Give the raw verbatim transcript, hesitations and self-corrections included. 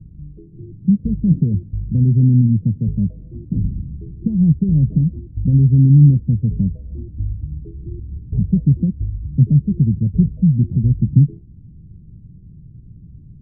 soixante heures dans les années mille huit cent soixante. quarante heures enfin dans les années mille neuf cent soixante. À cette époque, on pensait qu'avec la poursuite des progrès techniques,